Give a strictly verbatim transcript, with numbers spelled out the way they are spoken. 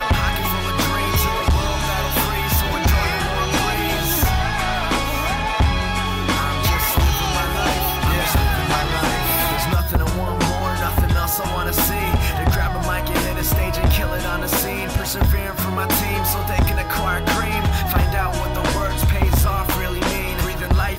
Pocket full of dreams in the world that'll freeze, so enjoy the warm breeze. I'm just living my life, I'm just living my life. There's nothing I want more, nothing else I wanna see. To grab a mic and hit a stage and kill it on the scene. Persevering for my team so they can acquire cream. Find out what the words pays off really mean. Breathing life